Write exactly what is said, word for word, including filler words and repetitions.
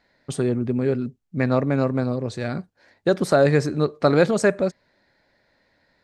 No soy el último, yo el menor, menor, menor, o sea, ya tú sabes que si- no- tal vez no sepas.